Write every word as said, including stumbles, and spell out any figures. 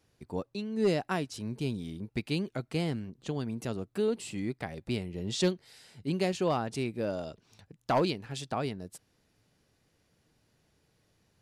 美国音乐爱情电影 Begin Again 中文名叫做歌曲改变人生。应该说啊，这个导演他是导演了